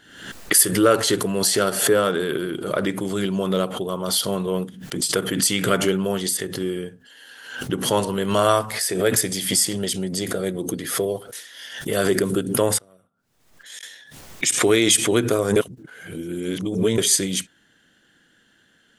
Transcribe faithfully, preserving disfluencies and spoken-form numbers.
Et c'est de là que j'ai commencé à faire, euh, à découvrir le monde de la programmation. Donc, petit à petit, graduellement, j'essaie de, de prendre mes marques. C'est vrai que c'est difficile, mais je me dis qu'avec beaucoup d'efforts et avec un peu de temps, ça, je pourrais, je pourrais parvenir. Euh, donc, oui, je sais, je